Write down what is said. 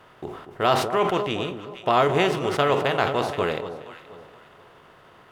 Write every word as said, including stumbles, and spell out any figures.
ৰাষ্ট্ৰপতি পাৰভেজ মুশ্বাৰফে নাকচ কৰে।